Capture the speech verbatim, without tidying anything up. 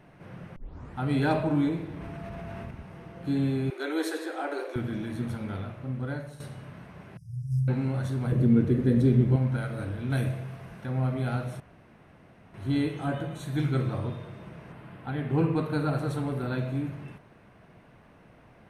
आम्ही यापूर्वी की गणवेशाची आड घातली होती लेझिम संघाला, पण बऱ्याच अशी माहिती मिळते की त्यांचे युनिफॉर्म तयार झालेले नाही. त्यामुळे आम्ही आज ही अट शिथिल करत आहोत. आणि ढोल पथकाचा असा समज झाला की